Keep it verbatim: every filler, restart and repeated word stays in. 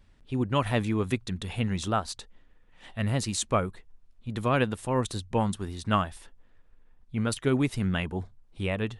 He would not have you a victim to Henry's lust. And as he spoke, he divided the forester's bonds with his knife. You must go with him, Mabel, he added,